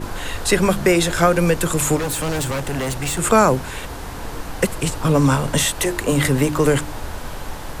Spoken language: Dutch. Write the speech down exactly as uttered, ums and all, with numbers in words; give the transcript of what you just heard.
zich mag bezighouden met de gevoelens van een zwarte lesbische vrouw. Het is allemaal een stuk ingewikkelder